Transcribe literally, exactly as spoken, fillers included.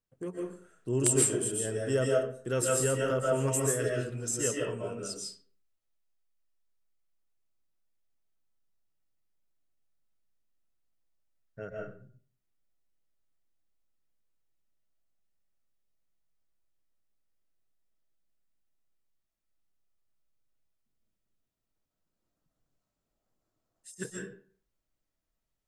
Yok. Doğru söylüyorsun. Yani bir ara biraz fiyat performans değerlendirmesi yapmam lazım. Hı hı.